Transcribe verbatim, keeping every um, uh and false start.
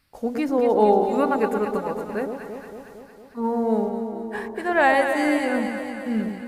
거기서 어, 우연하게 들었던 것 같은데? 어, 이 노래 알지? 응.